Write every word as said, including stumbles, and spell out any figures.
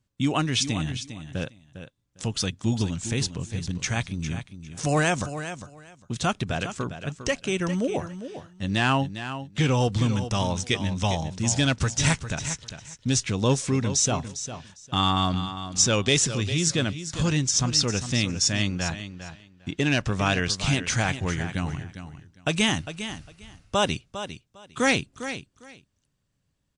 You understand, you understand that, that folks like Google, like Google and Facebook, Facebook have been tracking, been tracking you forever. forever. We've talked about We've it for about a, it for decade, a decade or, more. or more. And now, and now good old Blumenthal is getting involved. He's going to protect, protect us. us. Mister Low Fruit himself. himself. Um, so basically, so he's going to put in some sort of thing saying that the internet providers can't track where you're going. Again, again, buddy, buddy, great, great, great.